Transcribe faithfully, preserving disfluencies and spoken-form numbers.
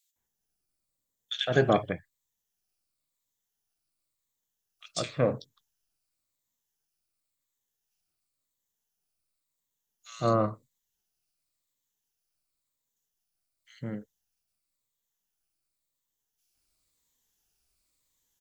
अरे अरे बाप रे। बाप रे। अच्छा। अच्छा। हाँ। हाँ। हम्म।